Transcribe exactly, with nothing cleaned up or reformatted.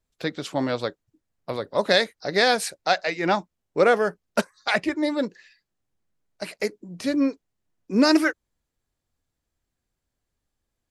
take this for me. I was like, I was like, okay, I guess I, I you know, whatever. I didn't even, I, it didn't, none of it